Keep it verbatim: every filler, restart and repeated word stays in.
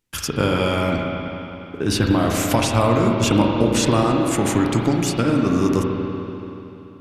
Uh, zeg maar vasthouden, zeg maar opslaan voor, voor de toekomst. Hè? Dat, dat, dat